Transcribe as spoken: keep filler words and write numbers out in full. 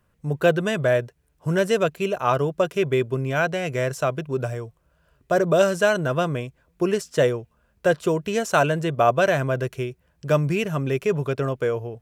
मुक़दमे बैदि हुन जे वकील आरोप खे बेबुनियाद ऐं ग़ैरु साबित ॿुधायो, पर ॿ हज़ार नव में पुलिस चयो त चोटीह सालनि जे बाबर अहमद खे गंभीर हमले खे भुगतणो पियो हो।